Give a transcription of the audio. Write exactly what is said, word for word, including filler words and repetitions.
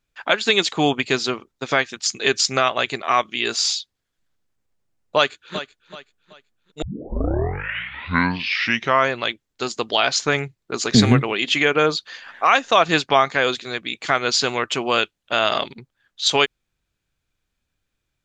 I just think it's cool because of the fact that it's it's not like an obvious like like like like his Shikai and like does the blast thing that's like similar to Hmm. what Ichigo does. I thought his Bankai was going to be kind of similar to what um Soy